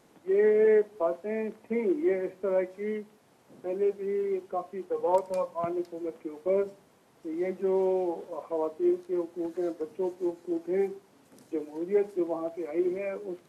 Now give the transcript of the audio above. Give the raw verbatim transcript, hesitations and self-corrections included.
ये बातें थी, ये इस तरह की पहले भी काफ़ी दबाव था अफगान हुकूमत के ऊपर। ये जो ख़वातीन के हुकूक हैं, बच्चों के हुकूक हैं, जमहूरियत जो वहाँ पे आई है उस